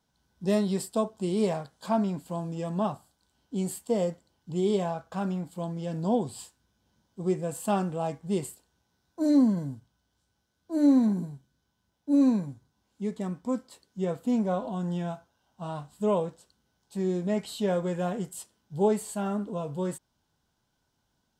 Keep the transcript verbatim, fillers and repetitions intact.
Then you stop the air coming from your mouth. Instead, the air coming from your nose with a sound like this. Mm, mm, mm. You can put your finger on your uh, throat to make sure whether it's voice sound or voice.